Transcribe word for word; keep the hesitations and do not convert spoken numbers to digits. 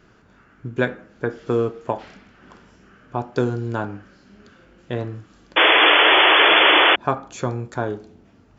Black Pepper Pork, Butter Naan and Har Cheong Gai